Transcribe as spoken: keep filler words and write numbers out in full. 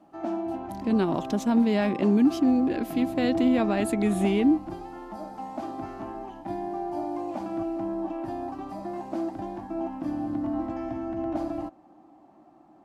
Genau, auch das haben wir ja in München vielfältigerweise gesehen.